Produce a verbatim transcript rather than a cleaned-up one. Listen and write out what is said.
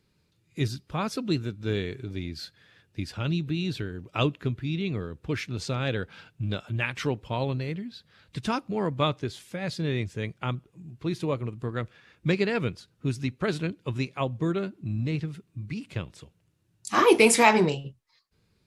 Is it possibly that the these these honeybees are out-competing or pushing aside or n- natural pollinators? To talk more about this fascinating thing, I'm pleased to welcome to the program Megan Evans, who's the president of the Alberta Native Bee Council. Hi, thanks for having me.